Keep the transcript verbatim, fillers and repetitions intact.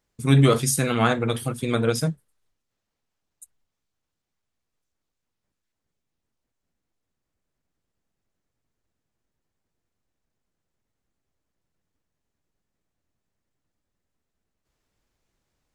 المفروض بيبقى في سن معين بندخل فيه المدرسة.